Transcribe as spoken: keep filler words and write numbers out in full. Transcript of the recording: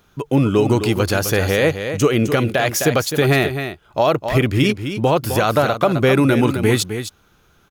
ان لوگوں کی وجہ سے ہے جو انکم ٹیکس سے بچتے ہیں اور پھر بھی بہت زیادہ رقم بیرون ملک بھیج